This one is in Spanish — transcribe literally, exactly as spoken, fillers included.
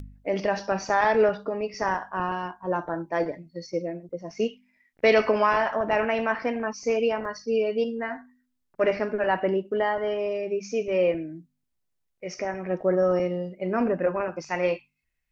el traspasar los cómics a, a, a la pantalla. No sé si realmente es así, pero como a, a dar una imagen más seria, más fidedigna. Por ejemplo, la película de D C de... Es que ahora no recuerdo el, el nombre, pero bueno, que sale